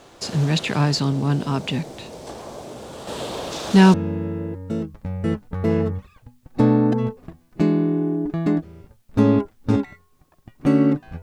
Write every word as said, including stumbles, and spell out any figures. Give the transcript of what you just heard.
And rest your eyes on one object. Now,